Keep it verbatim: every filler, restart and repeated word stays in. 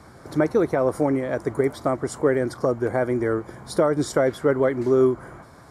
Temecula, California, at the Grape Stomper Square Dance Club, they're having their Stars and Stripes, Red, White, and Blue